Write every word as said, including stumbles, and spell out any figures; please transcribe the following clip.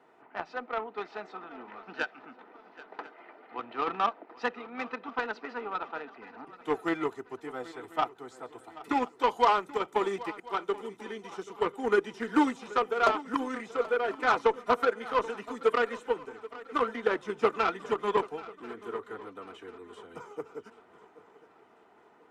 Ha sempre avuto il senso dell'umore. Già. Buongiorno. Senti, mentre tu fai la spesa io vado a fare il pieno. Tutto quello che poteva essere fatto è stato fatto. Tutto quanto è politica. Quando punti l'indice su qualcuno e dici lui ci salverà, lui risolverà il caso, affermi cose di cui dovrai rispondere. Non li leggi i giornali il giorno dopo? Diventerò carne da macello, lo sai.